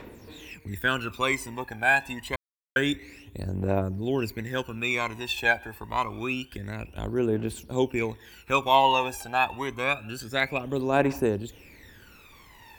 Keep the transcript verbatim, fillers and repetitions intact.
We found your place in the book of Matthew, chapter eight, and uh, the Lord has been helping me out of this chapter for about a week, and I, I really just hope He'll help all of us tonight with that. And just exactly like Brother Laddie said, just